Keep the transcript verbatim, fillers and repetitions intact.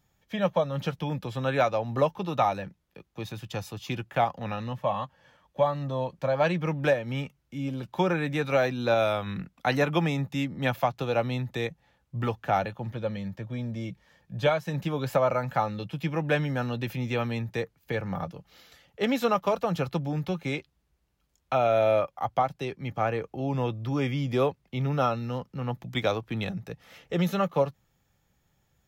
fino a quando a un certo punto sono arrivato a un blocco totale. Questo è successo circa un anno fa, quando tra i vari problemi il correre dietro al, um, agli argomenti mi ha fatto veramente bloccare completamente, quindi già sentivo che stavo arrancando, tutti i problemi mi hanno definitivamente fermato e mi sono accorto a un certo punto che uh, a parte mi pare uno o due video in un anno non ho pubblicato più niente e mi sono accorto